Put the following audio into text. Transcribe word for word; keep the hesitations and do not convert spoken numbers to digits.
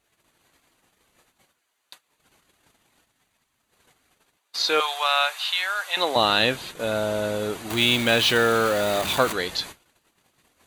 So uh, here in Alive, uh, we measure uh, heart rate.